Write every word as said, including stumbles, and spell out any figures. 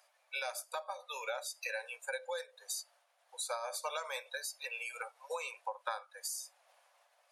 Las tapas duras eran infrecuentes, usadas solamente en libros muy importantes.